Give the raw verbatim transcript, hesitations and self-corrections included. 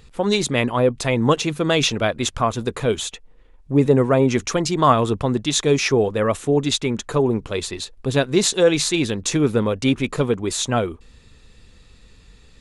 From these men I obtained much information about this part of the coast. Within a range of twenty miles upon the Disco shore there are four distinct coaling places, but at this early season two of them are deeply covered with snow.